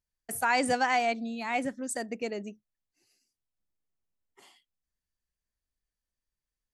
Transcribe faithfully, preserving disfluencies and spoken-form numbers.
بس عايزة بقى، يعني عايزة فلوس قد كده دي.